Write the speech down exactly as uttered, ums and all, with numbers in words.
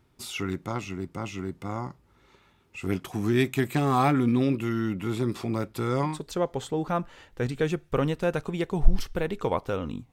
Je l'ai pas, je l'ai pas, je l'ai pas. Je vais le trouver. Quelqu'un a le nom du deuxième fondateur. Co třeba poslouchám, tak říká, že pro ně to je takový jako hůř predikovatelný.